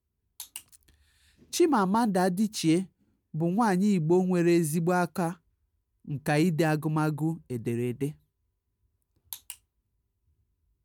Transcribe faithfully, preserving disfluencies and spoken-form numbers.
Chimamanda Adichie bụ nwaanyị Igbo nwere ezigbo aka nka ide agụmagụ ederede.